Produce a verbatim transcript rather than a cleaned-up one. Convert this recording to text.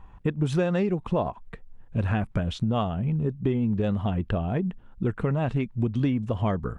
It was then eight o'clock. At half past nine, it being then high tide, the Carnatic would leave the harbour.